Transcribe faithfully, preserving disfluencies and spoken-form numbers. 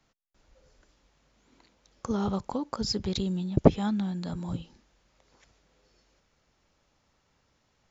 клава кока забери меня пьяную домой